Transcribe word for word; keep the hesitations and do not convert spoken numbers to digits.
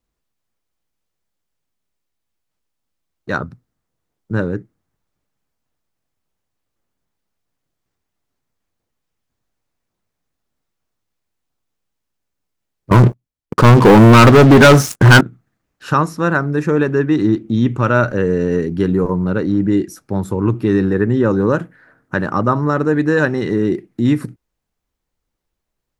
Ya evet. Ama kanka onlarda biraz hem şans var hem de şöyle de bir i- iyi para e, geliyor onlara. İyi bir sponsorluk gelirlerini iyi alıyorlar. Hani adamlarda bir de hani e, iyi